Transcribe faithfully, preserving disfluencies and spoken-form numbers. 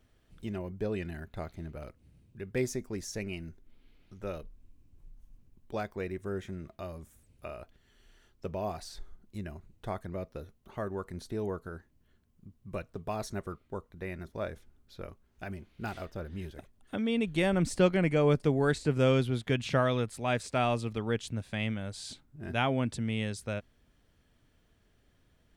you know, a billionaire talking about basically singing the Black Lady version of uh, The Boss, you know, talking about the hardworking steelworker, but the boss never worked a day in his life. So, I mean, not outside of music. I mean, again, I'm still going to go with the worst of those was Good Charlotte's Lifestyles of the Rich and the Famous. Eh. That one to me is that